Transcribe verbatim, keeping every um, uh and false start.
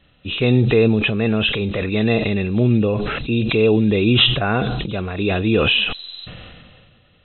y gente mucho menos que interviene en el mundo y que un deísta llamaría Dios.